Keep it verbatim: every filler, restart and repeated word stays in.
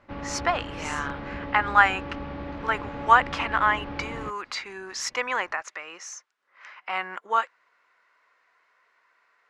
space. Yeah. And like, like what can I do to stimulate that space? And what